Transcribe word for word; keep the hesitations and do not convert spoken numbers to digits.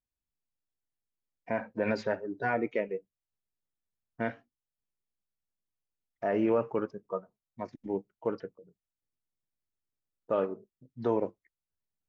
ها، ده انا سهلتها عليك يا بيه. ها. ايوه، كرة القدم. مظبوط، كرة القدم. طيب، دورك.